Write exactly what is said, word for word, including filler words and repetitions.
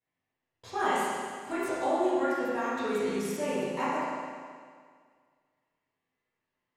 Plus, points only work for factories that use safe, ethical